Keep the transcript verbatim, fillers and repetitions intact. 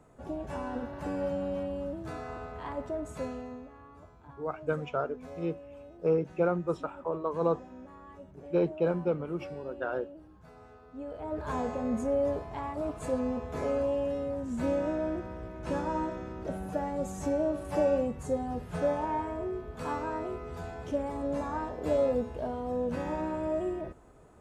واحدة مش عارف ايه، الكلام ده صح ولا غلط، تلاقي الكلام ده ملوش مراجعات.